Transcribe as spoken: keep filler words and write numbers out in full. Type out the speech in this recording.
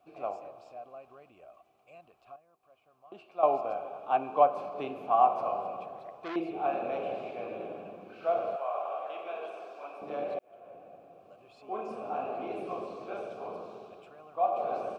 Ich glaube, ich glaube an Gott, den Vater, den allmächtigen Schöpfer Himmels und der Erde, und an Jesus Christus, Gottes